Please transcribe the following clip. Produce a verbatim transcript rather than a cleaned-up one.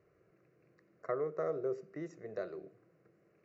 Carlota loves Beef Vindaloo.